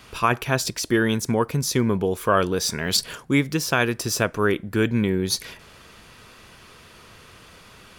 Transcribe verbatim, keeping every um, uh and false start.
podcast experience more consumable for our listeners, we've decided to separate good news